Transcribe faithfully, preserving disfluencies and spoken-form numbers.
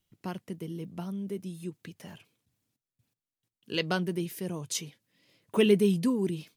parte delle bande di Jupiter. Le bande dei feroci, quelle dei duri,